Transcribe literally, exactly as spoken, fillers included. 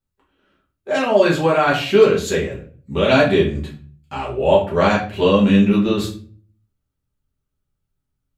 That always what I should have said, but I didn't. I walked right plumb into the